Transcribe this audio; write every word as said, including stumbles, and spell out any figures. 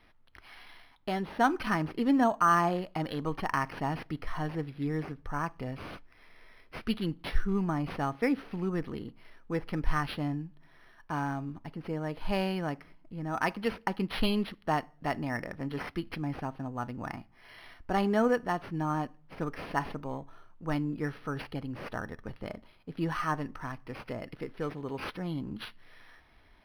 And sometimes, even though I am able to access, because of years of practice, speaking to myself very fluidly with compassion, um, I can say like, hey, like, you know, I can just, I can change that, that narrative and just speak to myself in a loving way. But I know that that's not so accessible when you're first getting started with it. If you haven't practiced it, if it feels a little strange.